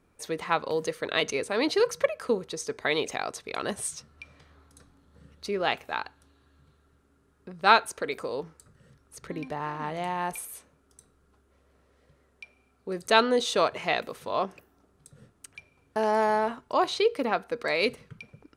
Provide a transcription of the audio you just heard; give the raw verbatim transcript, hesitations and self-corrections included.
We'd have all different ideas. I mean, she looks pretty cool with just a ponytail, to be honest. Do you like that? That's pretty cool. It's pretty badass. We've done the short hair before. Uh, or she could have the braid.